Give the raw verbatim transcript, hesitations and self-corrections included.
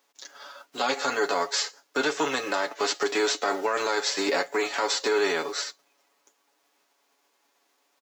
Like Underdogs, Beautiful Midnight was produced by Warren Livesey at Greenhouse Studios.